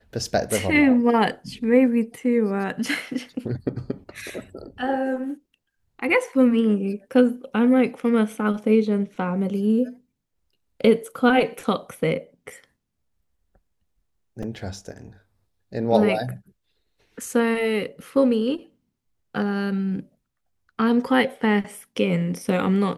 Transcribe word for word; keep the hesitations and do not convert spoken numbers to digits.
perspective on Too much, maybe too much. that? Um, I guess for me, because I'm like from a South Asian family, it's quite toxic. Interesting. In what Like, way? so for me, um, I'm quite fair skinned, so I'm not